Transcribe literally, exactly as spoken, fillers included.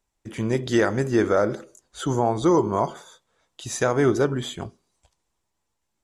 C'est une aiguière médiévale, souvent zoomorphe, qui servait aux ablutions.